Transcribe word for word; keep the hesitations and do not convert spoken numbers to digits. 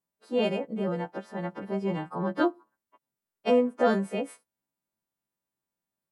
quiere de una persona profesional como tú. Entonces,